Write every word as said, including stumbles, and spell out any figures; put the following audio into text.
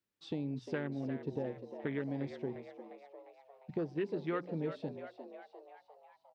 ceremony today for your ministry, because this is your commission.